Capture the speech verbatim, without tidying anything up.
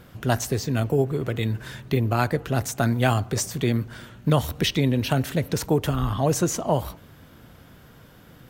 Platz der Synagoge über den, den Waageplatz dann ja bis zu dem noch bestehenden Schandfleck des Gothaer Hauses auch.